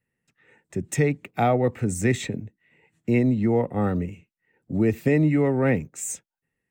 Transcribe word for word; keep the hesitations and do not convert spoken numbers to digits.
to take our position in your army, within your ranks,